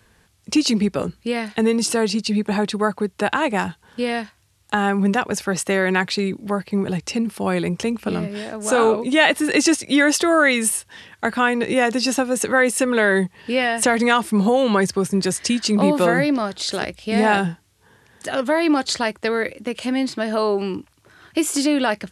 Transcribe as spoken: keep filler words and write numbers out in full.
teaching people. Yeah. And then you started teaching people how to work with the aga. Yeah. Um, when that was first there, and actually working with like tinfoil and cling film. Yeah, yeah, wow. So yeah, it's it's just your stories are kind of, yeah, they just have a very similar, yeah, starting off from home, I suppose, and just teaching people. Oh, very much like, yeah. yeah. Very much like they were, they came into my home. I used to do like a